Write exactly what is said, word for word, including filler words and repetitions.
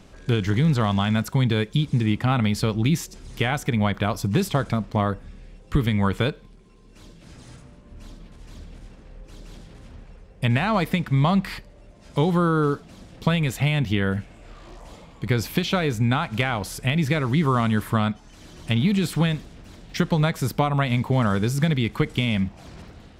the Dragoons are online. That's going to eat into the economy, so at least gas getting wiped out. So this Dark Templar proving worth it. And now I think Monk overplaying his hand here, because Fisheye is not Gauss, and he's got a Reaver on your front, and you just went triple Nexus bottom right hand corner. This is going to be a quick game.